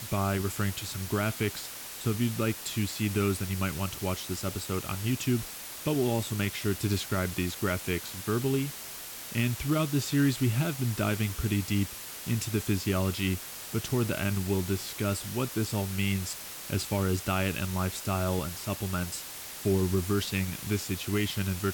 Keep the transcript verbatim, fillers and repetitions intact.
by referring to some graphics. So if you'd like to see those, then you might want to watch this episode on YouTube, but we'll also make sure to describe these graphics verbally. And throughout this series, we have been diving pretty deep into the physiology, but toward the end, we'll discuss what this all means as far as diet and lifestyle and supplements for reversing this situation and